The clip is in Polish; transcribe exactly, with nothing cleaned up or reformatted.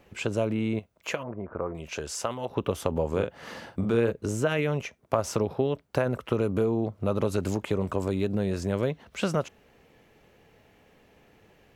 Wyprzedzali ciągnik rolniczy, samochód osobowy, by zająć pas ruchu, ten, który był na drodze dwukierunkowej jednojezdniowej, przeznaczony